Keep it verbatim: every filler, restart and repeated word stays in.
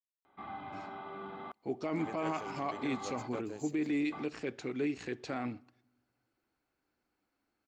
Ho kampa ha etswa hore ho be le lekgetho le ikgethang